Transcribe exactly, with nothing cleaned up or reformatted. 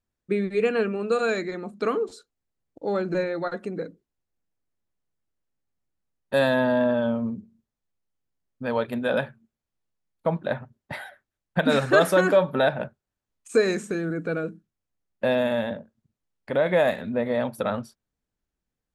¿Vivir en el mundo de Game of Thrones o el de Walking Dead? Eh, The Walking Dead es complejo. Bueno, los dos son complejos. Sí, sí, literal. Eh, creo que de Game of Thrones.